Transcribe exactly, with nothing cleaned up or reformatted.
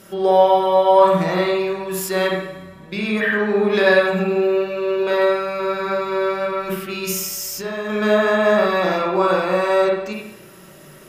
الله يسبح له من في السماوات